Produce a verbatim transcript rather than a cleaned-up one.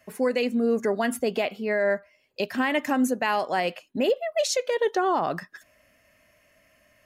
before they've moved or once they get here, it kind of comes about like, maybe we should get a dog.